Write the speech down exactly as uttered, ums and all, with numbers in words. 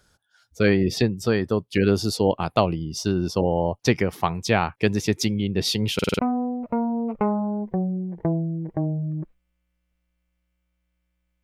所以现所以都觉得是说啊，道理是说这个房价跟这些精英的薪水。